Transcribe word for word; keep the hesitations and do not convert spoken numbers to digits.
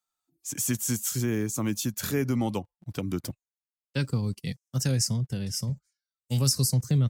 c'est, c'est, c'est, c'est, c'est un métier très demandant en termes de temps. D'accord, ok. Intéressant, intéressant. On va se recentrer maintenant